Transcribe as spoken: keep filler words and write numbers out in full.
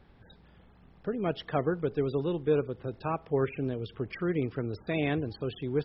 pretty much covered, but there was a little bit of a, the top portion that was protruding from the sand, and so she whisked